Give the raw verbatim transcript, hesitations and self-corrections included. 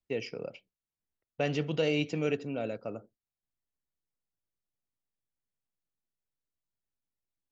yaşıyorlar. Bence bu da eğitim öğretimle alakalı.